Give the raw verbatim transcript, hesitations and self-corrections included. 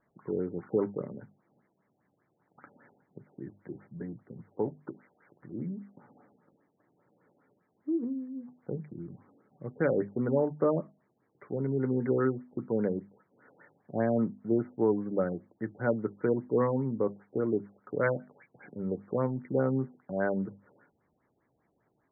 there is a cell burner. Let's see if this thing can focus, please. Mm-hmm. Thank you. Okay, so Minolta, twenty millimeters, two point eight. And this was like, it had the filter on, but still it's scratched in the front lens, and